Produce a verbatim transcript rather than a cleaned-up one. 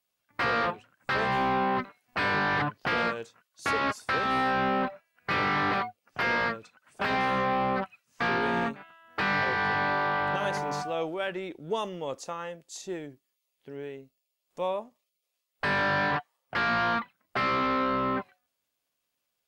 third, fifth, third, sixth, fifth, third, fifth, three, open. Nice and slow, ready, one more time, two, three, four.